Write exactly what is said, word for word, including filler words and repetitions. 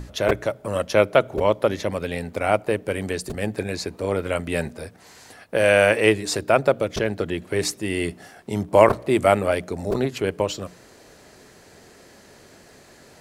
cerca una certa quota, diciamo, delle entrate per investimenti nel settore dell'ambiente. Eh, e il settanta per cento di questi importi vanno ai comuni, cioè possono